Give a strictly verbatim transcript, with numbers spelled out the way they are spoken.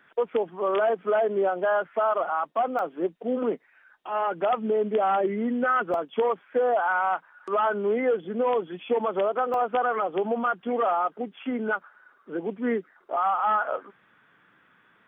source of lifeline yanga yasara hapana zvekumwe. Uh, government haina zvachose uh, vanhu iye zvino zvishoma zvavakanga vasara nazvo mumatura hakuchina zvekuti uh, uh,